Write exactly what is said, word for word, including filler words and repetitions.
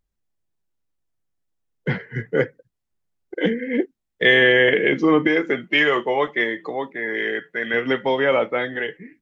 Eh, eso no tiene sentido, como que, como que tenerle fobia a la sangre.